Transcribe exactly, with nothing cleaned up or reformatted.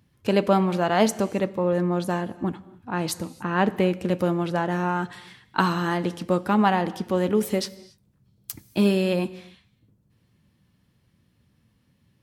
¿Qué le podemos dar a esto? ¿Qué le podemos dar, bueno, a esto, a arte? ¿Qué le podemos dar a, a, al equipo de cámara, al equipo de luces? Eh,